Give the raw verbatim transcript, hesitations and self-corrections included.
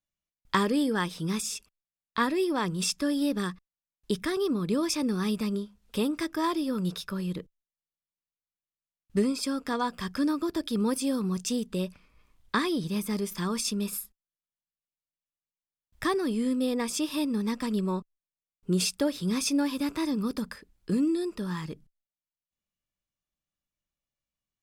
あるいは東、あるいは西といえば、いかにも両者の間に見隔あるように聞こえる。文章家は格のごとき文字を用いて、相入れざる差を示す。かの有名な詩編の中にも、西と東の隔たるごとく、うんぬんとある。